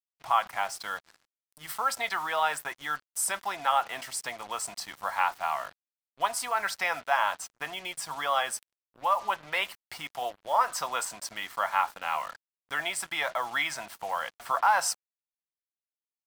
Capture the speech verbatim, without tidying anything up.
podcaster, you first need to realize that you're simply not interesting to listen to for a half hour. Once you understand that, then you need to realize what would make people want to listen to me for a half an hour. There needs to be a, a reason for it. For us,